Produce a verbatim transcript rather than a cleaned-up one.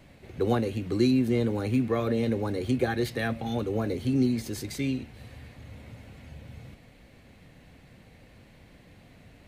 the one that he believes in, the one he brought in, the one that he got his stamp on, the one that he needs to succeed.